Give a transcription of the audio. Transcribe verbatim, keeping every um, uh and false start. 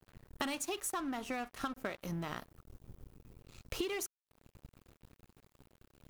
And I take some measure of comfort in that. Peter's